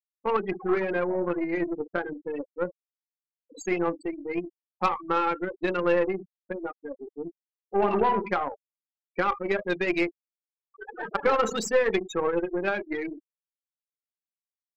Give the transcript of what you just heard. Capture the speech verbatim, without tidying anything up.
Followed your career now over the years with the pen and paper. I've seen on T V, Pat and Margaret, Dinner Ladies, I think that's everything. Oh, and one cow. Can't forget the biggie. I can honestly say, Victoria, that without you,